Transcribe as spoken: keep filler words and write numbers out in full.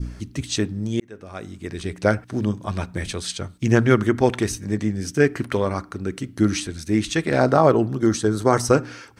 gittikçe niye de daha iyi gelecekler, bunu anlatmaya çalışacağım. İnanıyorum ki podcast'i dinlediğinizde kriptolar hakkındaki görüşleriniz değişecek. Eğer daha var olumlu görüşleriniz varsa